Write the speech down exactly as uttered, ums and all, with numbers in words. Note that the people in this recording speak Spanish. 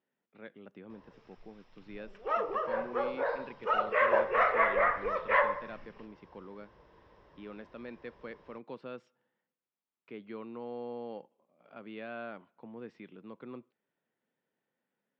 Relativamente hace poco, estos días, y que fue muy enriquecedor para mí porque lo lo traté en terapia con mi psicóloga y honestamente fue fueron cosas que yo no había, ¿cómo decirles? No que no